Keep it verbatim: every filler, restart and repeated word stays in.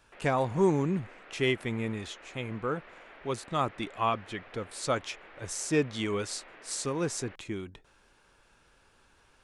Calhoun, chafing in his chamber, was not the object of such assiduous solicitude.